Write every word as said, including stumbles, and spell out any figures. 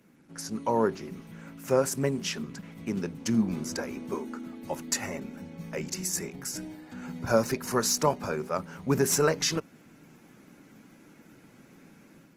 and origin first mentioned in the Doomsday Book of ten eighty-six. Perfect for a stopover with a selection of